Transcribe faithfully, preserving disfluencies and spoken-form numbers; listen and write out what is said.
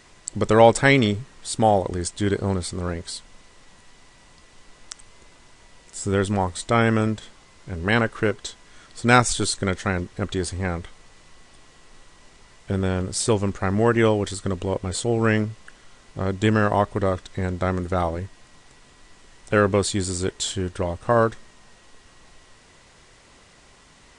but they're all tiny, small at least, due to illness in the ranks. So there's Monk's Diamond and Mana Crypt. So Nath's just going to try and empty his hand. And then Sylvan Primordial, which is going to blow up my Soul Ring. Uh, Dimir Aqueduct and Diamond Valley. Erebos uses it to draw a card.